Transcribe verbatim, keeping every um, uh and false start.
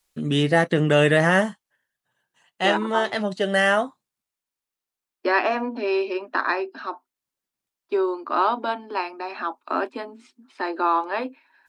Bị ra trường đời rồi hả? Dạ Em, ơ, vâng. em học trường nào? Dạ em thì hiện tại học trường ở bên làng đại học ở trên S Sài Gòn ấy.